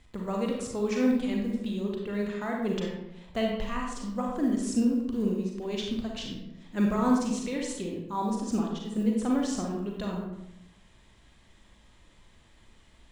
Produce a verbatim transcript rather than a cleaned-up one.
The rugged exposure in Kempin Field during hard winter that had passed had roughened the smooth bloom of his boyish complexion and bronzed his fair skin almost as much as the midsummer sun would have done.